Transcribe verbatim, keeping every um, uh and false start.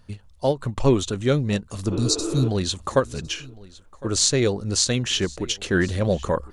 all composed of young men of the best families of Carthage, were to sail in the same ship which carried Hamilcar.